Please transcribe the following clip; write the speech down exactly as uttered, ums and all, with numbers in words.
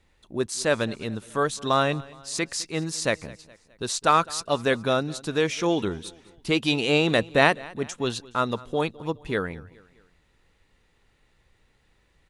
with seven in the first line, six in the second, the stocks of their guns to their shoulders, taking aim at that which was on the point of appearing.